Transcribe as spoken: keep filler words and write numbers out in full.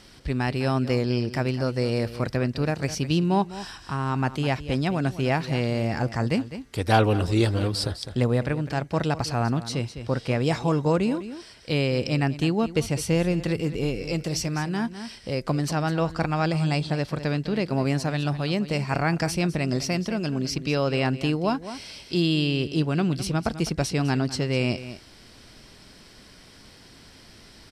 Primario del Cabildo de Fuerteventura. Recibimos a Matías Peña. Buenos días, eh, alcalde. ¿Qué tal? Buenos días, Marusa. Le voy a preguntar por la pasada noche, porque había jolgorio eh, en Antigua, pese a ser entre, eh, entre semana, eh, comenzaban los carnavales en la isla de Fuerteventura y, como bien saben los oyentes, arranca siempre en el centro, en el municipio de Antigua, y, y bueno, muchísima participación anoche de...